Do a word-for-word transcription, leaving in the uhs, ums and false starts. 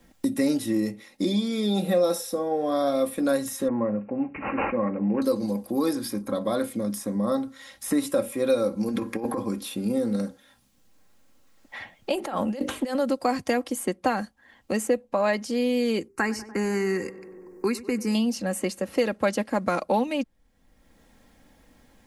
Entendi. E em relação a finais de semana, como que funciona? Muda alguma coisa? Você trabalha final de semana? Sexta-feira muda um pouco a rotina? Então, dependendo do quartel que você tá, você pode. Tá, é, o expediente na sexta-feira pode acabar ou meio